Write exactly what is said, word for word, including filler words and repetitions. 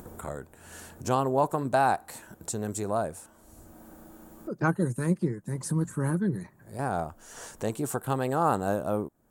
card. John, welcome back to Nimdzi Live. Tucker, thank you. Thanks so much for having me. Yeah, thank you for coming on. I, I